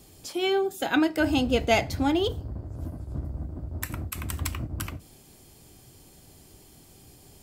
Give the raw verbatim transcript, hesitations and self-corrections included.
two. So I'm going to go ahead and give that twenty.